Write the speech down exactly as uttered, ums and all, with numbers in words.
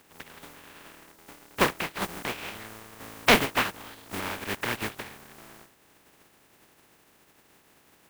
Porque contigo estamos, Madre Calliope.